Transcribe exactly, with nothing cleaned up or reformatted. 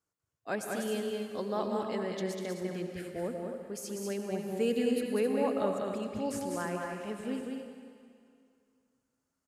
are seeing a lot more images than we did before. We're seeing way more videos, way more of people's life every